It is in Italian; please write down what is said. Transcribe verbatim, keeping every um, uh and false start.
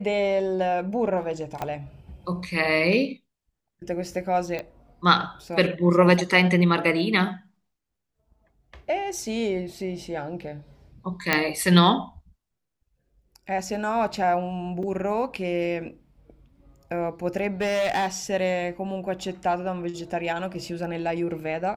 del burro vegetale. Ok, Tutte queste cose ma sono, per burro sono vegetale intendi fantastiche. margarina? Eh sì, sì, sì, anche. Ok, se no? Eh, se no c'è un burro che eh, potrebbe essere comunque accettato da un vegetariano che si usa nell'Ayurveda,